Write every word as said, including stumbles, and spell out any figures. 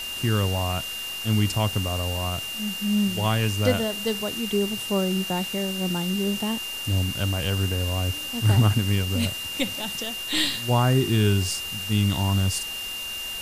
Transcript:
hear a lot and we talk about a lot. Mm-hmm. Why is that? Did, the, did what you do before you got here remind you of that? No, in my everyday life okay. reminded me of that. Gotcha. Why is being honest